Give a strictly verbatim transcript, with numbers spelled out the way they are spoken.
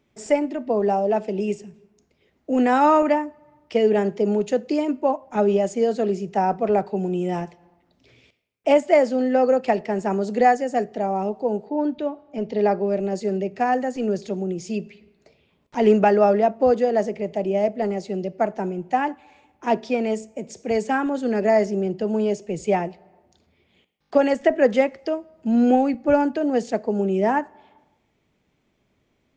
Centro Poblado La Felisa, una obra que durante mucho tiempo había sido solicitada por la comunidad. Este es un logro que alcanzamos gracias al trabajo conjunto entre la Gobernación de Caldas y nuestro municipio, al invaluable apoyo de la Secretaría de Planeación Departamental, a quienes expresamos un agradecimiento muy especial. Con este proyecto, muy pronto nuestra comunidad